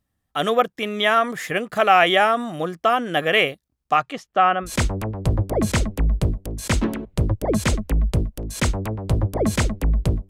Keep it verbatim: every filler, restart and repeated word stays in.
अनुवर्तिन्यां शृङ्खलायां मुल्तान् नगरे पाकिस्तानं